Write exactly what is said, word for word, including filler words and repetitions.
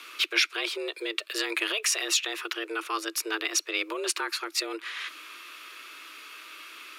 Ich besprechen mit Sönke Rix, er ist stellvertretender Vorsitzender der S P D-Bundestagsfraktion.